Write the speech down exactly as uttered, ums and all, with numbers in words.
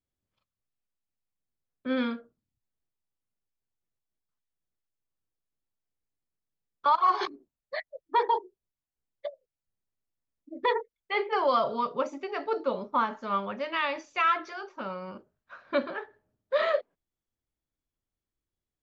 嗯，哦，但是我我我是真的不懂化妆，我在那儿瞎折腾。